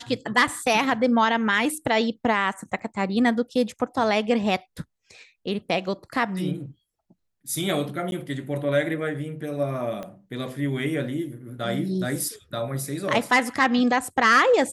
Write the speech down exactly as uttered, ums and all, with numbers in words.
que da Serra demora mais para ir para Santa Catarina do que de Porto Alegre reto. Ele pega outro caminho. Sim. Sim, é outro caminho, porque de Porto Alegre vai vir pela, pela freeway ali, daí, daí Isso. sim, dá umas seis Aí horas. faz o caminho das praias,